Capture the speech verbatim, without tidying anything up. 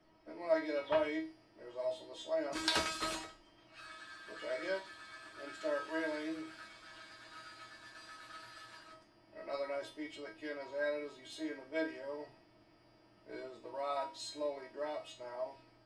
And when I get it right, there's also the slam, which I hit and start reeling. Another nice feature that Ken has added, as you see in the video, is the rod slowly drops now.